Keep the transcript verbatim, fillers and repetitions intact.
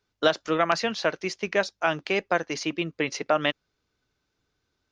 Les programacions artístiques en què participin principalment